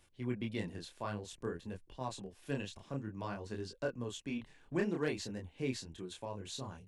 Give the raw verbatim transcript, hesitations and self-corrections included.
He would begin his final spurt and, if possible, finish the hundred miles at his utmost speed, win the race, and then hasten to his father's side.